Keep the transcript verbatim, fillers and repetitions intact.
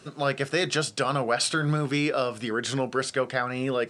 Like, if they had just done a Western movie of the original Briscoe County, like,